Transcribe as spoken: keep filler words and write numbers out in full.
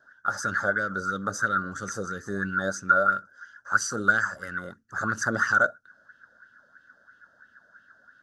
احسن حاجه بالذات مثلا مسلسل زي سيد الناس ده، حاسه اللي يعني محمد سامي حرق.